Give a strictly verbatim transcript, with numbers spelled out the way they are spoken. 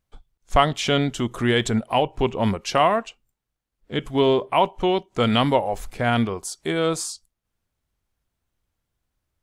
function to create an output on the chart. It will output the number of candles is